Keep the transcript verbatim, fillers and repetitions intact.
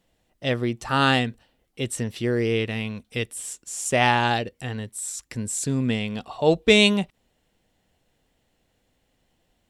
every time. It's infuriating, it's sad, and it's consuming. Hoping